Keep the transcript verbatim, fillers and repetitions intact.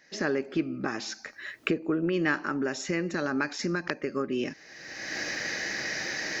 a l'equip basc, que culmina amb l'ascens a la màxima categoria.